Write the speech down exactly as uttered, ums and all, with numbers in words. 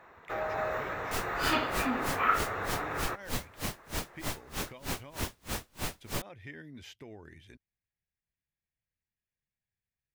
People call it home. It's about hearing the stories and